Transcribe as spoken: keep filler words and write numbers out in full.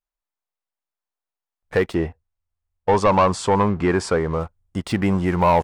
Peki, o zaman sonun geri sayımı iki bin yirmi altı